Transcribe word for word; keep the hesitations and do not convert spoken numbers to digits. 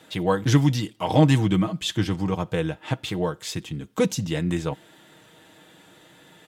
Happy Work. Je vous dis rendez-vous demain, puisque je vous le rappelle, Happy Work, c'est une quotidienne désormais.